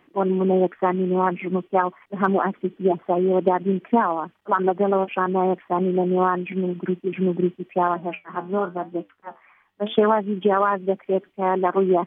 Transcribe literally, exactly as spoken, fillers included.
ئۆنمونە یەکسانی نێوان ژن و پیاو هەموو ئاسێکی یاساییەوە دابین کراوە بەڵام لەگەڵەوەشانە یەکسانی لە نێوان ژن و گروپی ژن و گروپی پیاوە هێشتا هەر زۆر بەردەستە بە شێوازی جیاواز دەکرێت کە لە ڕووی